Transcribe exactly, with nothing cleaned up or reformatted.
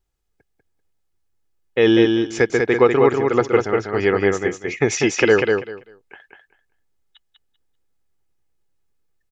El setenta y cuatro por ciento de las personas cogieron este. Sí, creo.